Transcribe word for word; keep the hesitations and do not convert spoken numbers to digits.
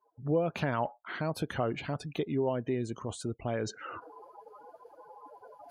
work out how to coach, how to get your ideas across to the players.